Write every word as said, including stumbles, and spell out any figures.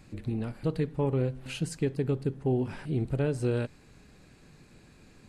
gminach. Do tej pory wszystkie tego typu imprezy